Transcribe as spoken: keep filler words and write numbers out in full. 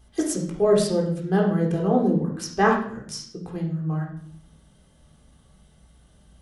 It's a poor sort of memory that only works backwards, the Queen remarked.